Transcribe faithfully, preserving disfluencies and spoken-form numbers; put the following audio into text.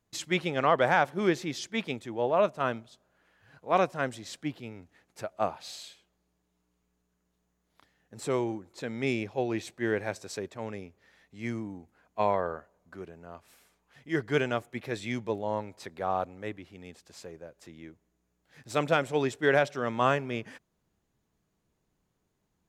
speaking on our behalf, who is he speaking to? Well, a lot of times, a lot of times he's speaking to us. And so, to me, Holy Spirit has to say, Tony, you are good enough. You're good enough because you belong to God, and maybe he needs to say that to you. Sometimes Holy Spirit has to remind me